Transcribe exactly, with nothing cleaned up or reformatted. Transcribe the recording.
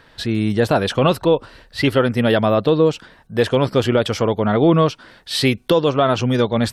Si ya está, desconozco si Florentino ha llamado a todos, desconozco si lo ha hecho solo con algunos, si todos lo han asumido con esta